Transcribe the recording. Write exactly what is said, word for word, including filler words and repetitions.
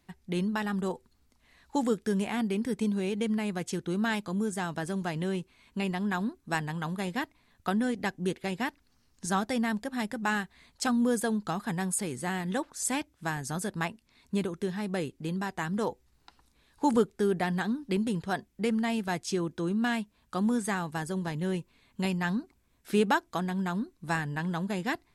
đến ba mươi lăm độ. Khu vực từ Nghệ An đến Thừa Thiên Huế đêm nay và chiều tối mai có mưa rào và dông vài nơi, ngày nắng nóng và nắng nóng gay gắt, có nơi đặc biệt gay gắt. Gió Tây Nam cấp hai, cấp ba, trong mưa dông có khả năng xảy ra lốc, sét và gió giật mạnh, nhiệt độ từ hai mươi bảy đến ba mươi tám độ. Khu vực từ Đà Nẵng đến Bình Thuận, đêm nay và chiều tối mai có mưa rào và dông vài nơi, ngày nắng, phía Bắc có nắng nóng và nắng nóng gay gắt,